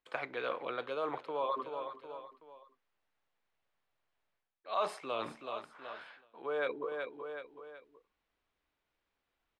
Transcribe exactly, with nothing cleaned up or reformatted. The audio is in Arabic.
افتح الجدول ولا الجدول مكتوبة غلط اصلا. و و و و